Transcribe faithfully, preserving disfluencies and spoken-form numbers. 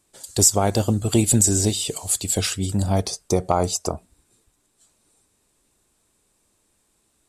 Des Weiteren beriefen sie sich auf die Verschwiegenheit der Beichte.